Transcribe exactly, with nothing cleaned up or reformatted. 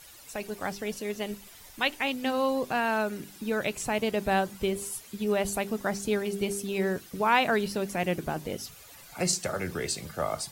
cyclocross racers. And Mike, I know um, you're excited about this U S Cyclocross Series this year. Why are you so excited about this? I started racing cross